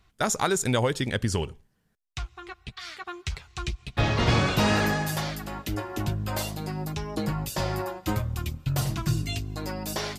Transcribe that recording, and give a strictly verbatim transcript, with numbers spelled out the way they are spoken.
Das alles in der heutigen Episode.